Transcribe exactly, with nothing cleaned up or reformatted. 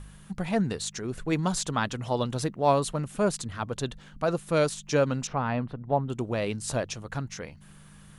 To comprehend this truth, we must imagine Holland as it was when first inhabited by the first German tribes that wandered away in search of a country.